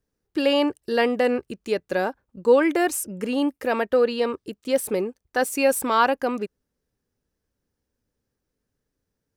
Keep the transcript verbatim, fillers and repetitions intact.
Plan, London इत्यत्र Golders green crematorium इत्यस्मिन् तस्य स्मारकं विद्यते।